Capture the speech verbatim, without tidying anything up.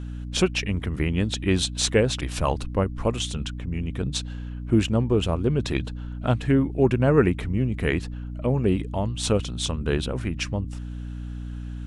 Such inconvenience is scarcely felt by Protestant communicants, whose numbers are limited and who ordinarily communicate only on certain Sundays of each month.